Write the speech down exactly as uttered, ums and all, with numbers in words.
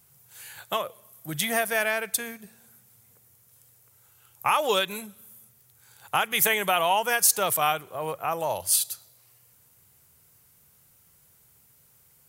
Oh, would you have that attitude? I wouldn't. I'd be thinking about all that stuff I, I, I lost.